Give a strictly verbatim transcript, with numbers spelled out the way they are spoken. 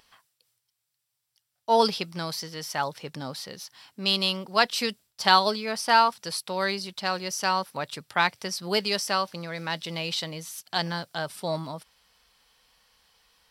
all hypnosis is self-hypnosis, meaning what you tell yourself, the stories you tell yourself, what you practice with yourself in your imagination is an, a form of